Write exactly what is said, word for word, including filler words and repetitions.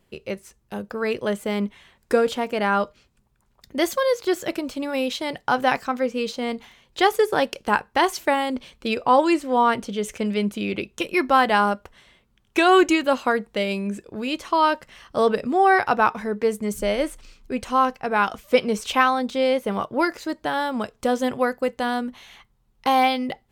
It's a great listen. Go check it out. This one is just a continuation of that conversation. Jess is like that best friend that you always want to just convince you to get your butt up, go do the hard things. We talk a little bit more about her businesses. We talk about fitness challenges and what works with them, what doesn't work with them. And